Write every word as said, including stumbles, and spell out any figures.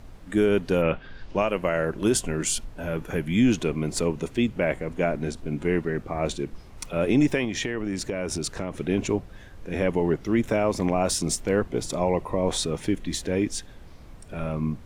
good. Uh, a lot of our listeners have, have used them, and so the feedback I've gotten has been very, very positive. Uh, anything you share with these guys is confidential. They have over three thousand licensed therapists all across uh, fifty states. Um,